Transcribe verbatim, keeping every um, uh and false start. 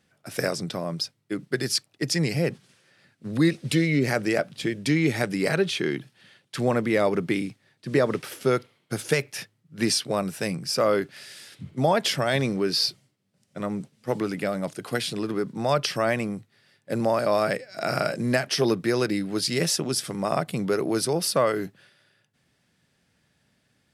a thousand times. It, but it's it's in your head. Will, do you have the aptitude? Do you have the attitude to want to be able to be to be able to perfect, perfect this one thing? So my training was, and I'm probably going off the question a little bit, my training and my uh, natural ability was, yes, it was for marking, but it was also